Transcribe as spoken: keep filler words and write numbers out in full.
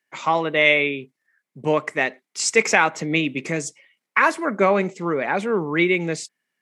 holiday book that sticks out to me, because as we're going through it, as we're reading this